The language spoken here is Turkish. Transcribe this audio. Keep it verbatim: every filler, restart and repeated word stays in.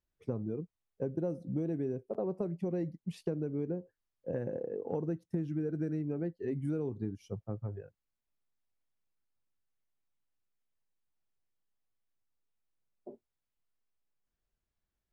planlıyorum. Yani biraz böyle bir hedef var ama tabii ki oraya gitmişken de böyle e, oradaki tecrübeleri deneyimlemek e, güzel olur diye düşünüyorum kankam yani.